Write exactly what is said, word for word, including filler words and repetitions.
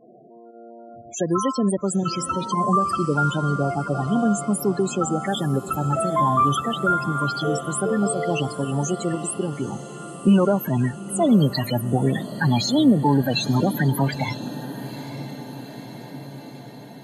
Przed użyciem zapoznaj się z treścią ulotki dołączonej do opakowania bądź skonsultuj się z lekarzem lub farmaceutą, gdyż każdy lek niewłaściwie stosowany zagraża Twojemu życiu lub zdrowiu. Nurofen wcale nie trafia w ból, a na silny ból weź Nurofen Forte.